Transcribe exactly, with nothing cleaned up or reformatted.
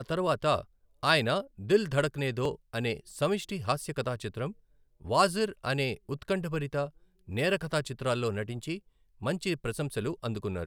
తరువాత, ఆయన దిల్ ధడక్నే దో అనే సమిష్టి హాస్య కథా చిత్రం, వాజిర్ అనే ఉత్కంఠభరిత నేర కథా చిత్రాల్లో నటించి మంచి ప్రశంసలు అందుకున్నారు.